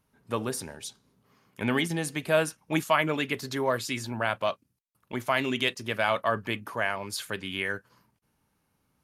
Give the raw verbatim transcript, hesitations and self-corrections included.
the listeners. And the reason is because we finally get to do our season wrap-up. We finally get to give out our big crowns for the year.